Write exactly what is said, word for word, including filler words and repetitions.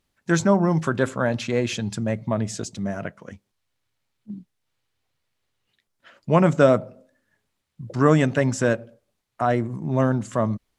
There's no room for differentiation to make money systematically. One of the brilliant things that I learned from